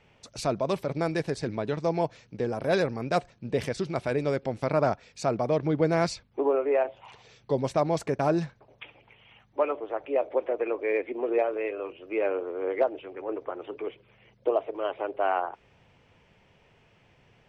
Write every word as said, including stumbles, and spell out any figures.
Salvador Fernández es el mayordomo de la Real Hermandad de Jesús Nazareno de Ponferrada. Salvador, muy buenas. Muy buenos días. ¿Cómo estamos? ¿Qué tal? Bueno, pues aquí a puertas de lo que decimos ya de los días grandes, aunque bueno, para nosotros toda la Semana Santa